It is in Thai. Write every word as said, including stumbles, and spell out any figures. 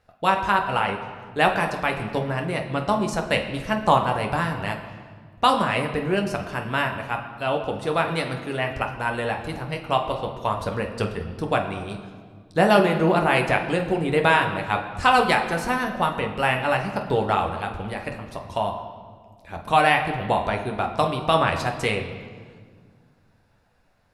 วาดภาพอะไรแล้วการจะไปถึงตรงนั้นเนี่ยมันต้องมีสเต็ปมีขั้นตอนอะไรบ้างนะเป้าหมายเป็นเรื่องสำคัญมากนะครับแล้วผมเชื่อว่าเนี่ยมันคือแรงผลักดันเลยแหละที่ทำให้คล็อปประสบความสำเร็จจนถึงทุกวันนี้และเราเรียนรู้อะไรจากเรื่องพวกนี้ได้บ้างนะครับถ้าเราอยากจะสร้างความเปลี่ยนแปลงอะไรให้กับตัวเรานะครับผมอยากให้ทำสองข้อครับข้อแรกที่ผมบอกไปคือแบบต้องมีเป้าหมายชัดเจน